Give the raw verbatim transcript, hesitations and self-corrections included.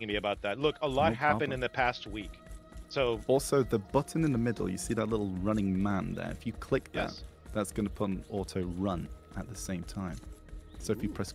me about that. Look, a lot no happened problem. in the past week. So also the button in the middle, you see that little running man there? If you click that, yes. that's going to put an auto run at the same time. So if you press